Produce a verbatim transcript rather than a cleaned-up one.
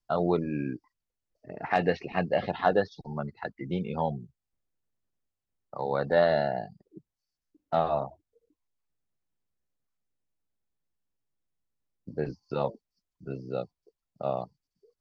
اول حدث لحد اخر حدث هم متحددين ايه هم. هو ده. اه، بالظبط، بالظبط. اه.